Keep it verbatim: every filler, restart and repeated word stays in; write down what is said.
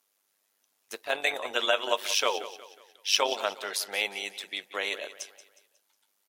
Depending on the level of show, show hunters may need to be braided.